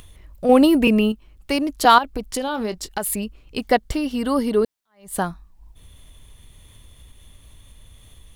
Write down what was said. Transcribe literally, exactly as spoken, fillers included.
ਉਹਨੀਂ ਦਿਨੀਂ ਤਿੰਨ-ਚਾਰ ਪਿਕਚਰਾਂ ਵਿਚ ਅਸੀਂ ਇਕੱਠੇ ਹੀਰੋ-ਹੀਰੋਇਨ ਆਏ ਸਾਂ.